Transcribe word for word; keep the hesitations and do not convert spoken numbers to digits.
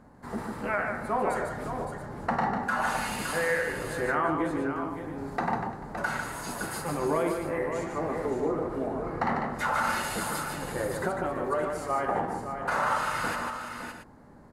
Yeah, it's almost six. It's almost six. There you go. See, now I'm getting, now I'm getting on the right edge. I want to go a little bit more. Okay, it's cutting on the right side.